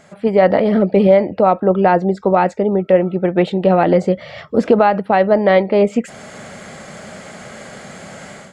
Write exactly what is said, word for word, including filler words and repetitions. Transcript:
काफ़ी ज़्यादा यहाँ पे हैं, तो आप लोग लाजमी इसको वाच करें मिड टर्म की प्रिपरेशन के हवाले से। उसके बाद फाइव वन नाइन का ये सिक्स